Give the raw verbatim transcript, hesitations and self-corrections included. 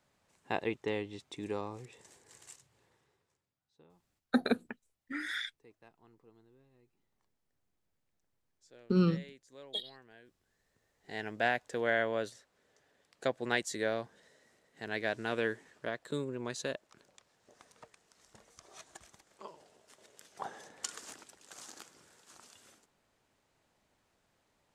That right there, just two dollars. So, take that one, put them in the bag. So mm. today it's a little warm out, and I'm back to where I was a couple nights ago, and I got another raccoon in my set.